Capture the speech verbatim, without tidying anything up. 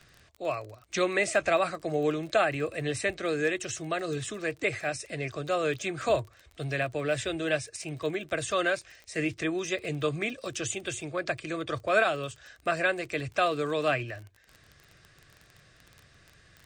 Agua. John Mesa trabaja como voluntario en el Centro de Derechos Humanos del sur de Texas, en el condado de Jim Hawk, donde la población de unas cinco mil personas se distribuye en dos mil ochocientos cincuenta kilómetros cuadrados, más grande que el estado de Rhode Island.